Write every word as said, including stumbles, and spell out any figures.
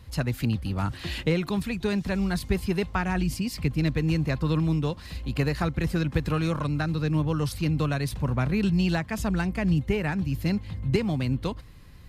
definitiva. El conflicto entra en una especie de parálisis que tiene pendiente a todo el mundo y que deja el precio del petróleo rondando de nuevo los cien dólares por barril. Ni la Casa Blanca ni Teherán dicen, de momento,